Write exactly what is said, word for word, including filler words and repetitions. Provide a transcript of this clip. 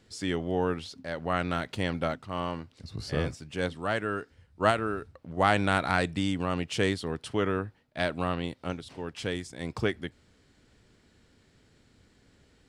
see awards at why not cam dot com. That's what's and up. Suggest writer writer why not I D Rami Chase or Twitter at Rami underscore Chase and click the